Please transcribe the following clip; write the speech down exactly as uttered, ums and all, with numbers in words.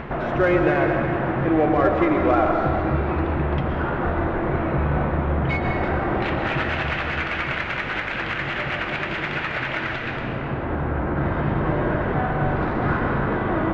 Strain that into a martini glass.